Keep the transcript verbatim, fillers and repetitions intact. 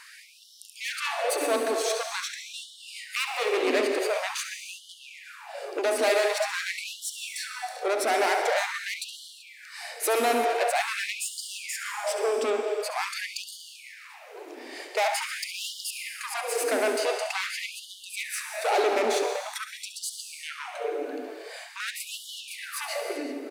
Sofort geschossen. Reden wir über die Rechte von Menschen. Und das leider nicht in einer Krise oder zu einer aktuellen Moment, sondern als eine der letzten Punkte zum Antritt. Der Artikel Gesetzes garantiert die Gleichheit für alle Menschen.